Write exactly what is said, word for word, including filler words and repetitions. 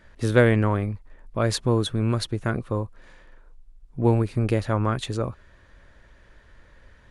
It's very annoying, but I suppose we must be thankful when we can get our matches off.